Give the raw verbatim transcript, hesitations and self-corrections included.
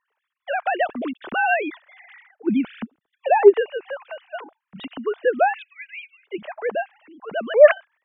trabalhar muito mais. Por isso, traz essa sensação de que você vai dormir e tem que acordar às cinco da manhã.